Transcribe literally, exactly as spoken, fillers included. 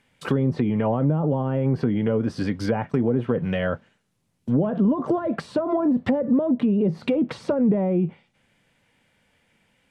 screen, so you know I'm not lying, so you know this is exactly what is written there. What looked like someone's pet monkey escaped Sunday